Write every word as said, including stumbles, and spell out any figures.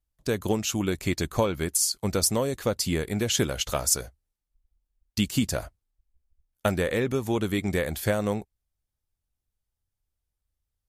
der Grundschule Käthe-Kollwitz und das neue Quartier in der Schillerstraße. Die Kita an der Elbe wurde wegen der Entfernung